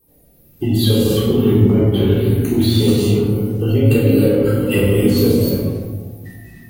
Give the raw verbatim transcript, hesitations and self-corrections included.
Il se retrouve une boiteuse, poussiéreux, ricaneur et résonneur.